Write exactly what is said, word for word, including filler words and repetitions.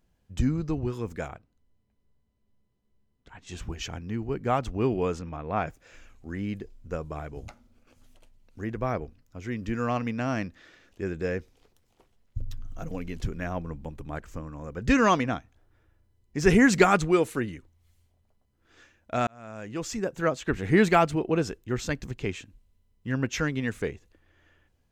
Do the will of God. I just wish I knew what God's will was in my life. Read the Bible. Read the Bible. I was reading Deuteronomy nine the other day. I don't want to get into it now. I'm going to bump the microphone and all that. But Deuteronomy nine. He said, here's God's will for you. Uh, you'll see that throughout Scripture. Here's God's will. What is it? Your sanctification. You're maturing in your faith.